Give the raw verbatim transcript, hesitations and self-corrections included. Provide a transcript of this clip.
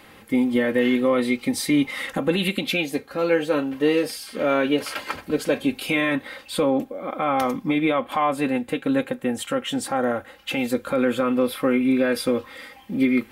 Yeah, there you go. As you can see, I believe you can change the colors on this. Uh, yes, looks like you can. So uh, maybe I'll pause it and take a look at the instructions how to change the colors on those for you guys, so give you